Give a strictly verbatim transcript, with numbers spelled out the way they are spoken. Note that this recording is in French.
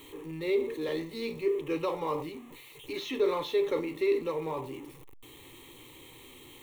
naît la Ligue de Normandie, issue de l'ancien comité Normandie.